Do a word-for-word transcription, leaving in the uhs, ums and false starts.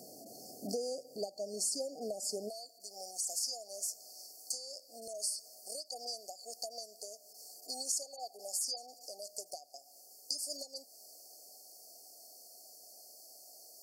de la Comisión Nacional de Inmunizaciones, que nos recomienda justamente iniciar la vacunación en esta etapa. Y fundamentalmente